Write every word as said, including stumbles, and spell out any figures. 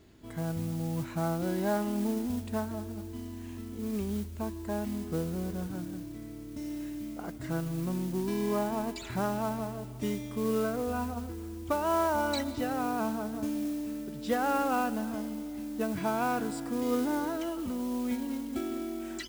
Bukanmu hal yang mudah, ini takkan berat, takkan membuat hatiku lelah. Panjang perjalanan yang harus ku lalui,